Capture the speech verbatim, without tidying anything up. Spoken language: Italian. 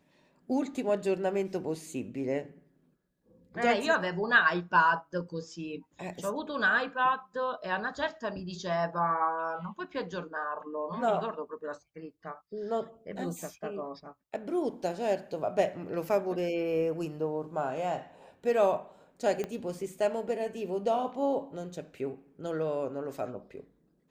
Ultimo aggiornamento possibile. Già Eh, io si- avevo un iPad così, eh, cioè, ho s- avuto un iPad e a una certa mi diceva non puoi più aggiornarlo, non mi no, ricordo proprio la scritta. no, È eh brutta sta sì, cosa. è brutta, certo, vabbè, m- lo fa pure Windows ormai, eh. Però, cioè che tipo sistema operativo dopo non c'è più, non lo, non lo fanno più.